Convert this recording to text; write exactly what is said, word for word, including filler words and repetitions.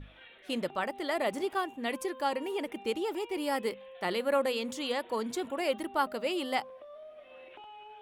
இந்த படத்துல ரஜினிகாந்த் நடிச்சிருக்காருன்னு எனக்கு தெரியவே தெரியாது. தலைவரோட என்ட்ரிய கொஞ்சம் கூட எதிர்பார்க்கவே இல்ல.